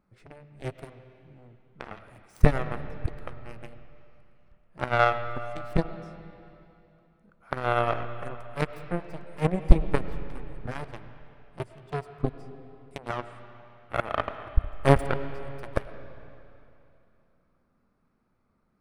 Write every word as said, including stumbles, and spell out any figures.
experiment become maybe uh, proficient uh, and expert in anything that you can imagine if you just put enough uh, effort into that.